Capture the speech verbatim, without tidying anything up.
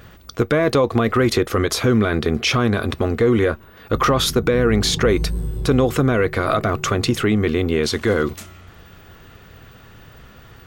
The bear dog migrated from its homeland in China and Mongolia across the Bering Strait to North America about twenty-three million years ago.